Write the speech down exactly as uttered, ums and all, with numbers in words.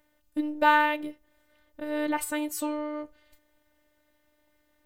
une bague, euh, la ceinture.